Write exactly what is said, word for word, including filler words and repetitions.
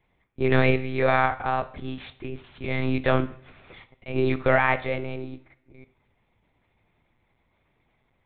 You know, if you are a PhD student, you don't, and you graduate and you